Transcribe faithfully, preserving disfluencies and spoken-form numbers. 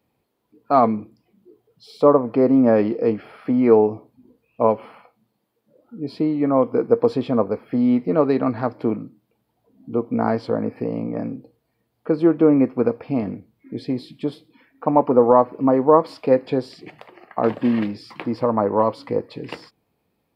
um, sort of getting a, a feel of, you see, you know, the, the position of the feet. You know, they don't have to look nice or anything, and because you're doing it with a pen, you see, so just come up with a rough, my rough sketches are these, these are my rough sketches.